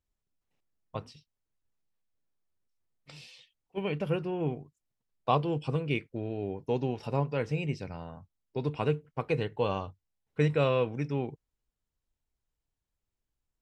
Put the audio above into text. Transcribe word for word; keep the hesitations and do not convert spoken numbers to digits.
맞지? 그러면 일단 그래도 나도 받은 게 있고 너도 다다음 달 생일이잖아. 너도 받을 받게 될 거야. 그러니까 우리도